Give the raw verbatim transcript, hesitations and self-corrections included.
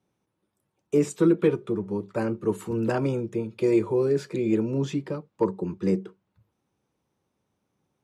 Esto le perturbó tan profundamente que dejó de escribir música por completo.